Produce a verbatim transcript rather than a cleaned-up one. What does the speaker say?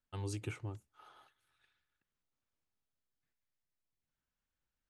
Musikgeschmack.